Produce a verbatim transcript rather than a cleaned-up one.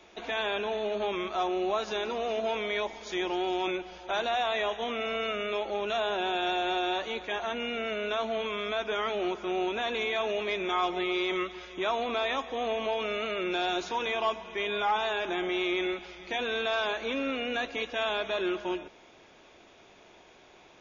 كالوهم أو وزنوهم يخسرون ألا يظن أولئك أنهم مبعوثون ليوم عظيم يوم يقوم الناس لرب العالمين كلا إن كتاب الفجار